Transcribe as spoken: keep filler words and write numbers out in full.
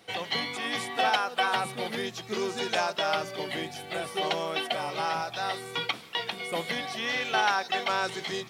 São vinte estradas com vinte cruzilhadas, com vinte expressões caladas. São vinte lágrimas e vinte